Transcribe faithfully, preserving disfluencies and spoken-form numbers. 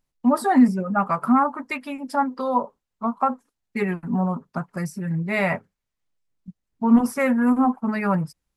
面白いんですよ。なんか科学的にちゃんと分かってるものだったりするんで、この成分はこのように